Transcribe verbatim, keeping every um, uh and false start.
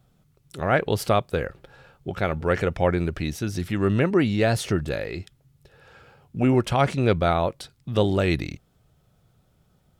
All right, we'll stop there. We'll kind of break it apart into pieces. If you remember yesterday, we were talking about the lady.